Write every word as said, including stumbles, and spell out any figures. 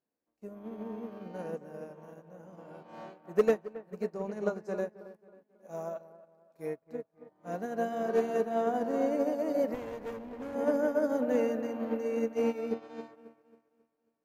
ഇതില് എനിക്ക് തോന്നിയുള്ളത് ചില കേട്ട്